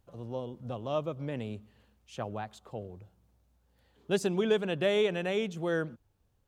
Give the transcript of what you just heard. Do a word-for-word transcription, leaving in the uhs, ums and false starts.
the love of many shall wax cold. Listen, we live in a day and an age where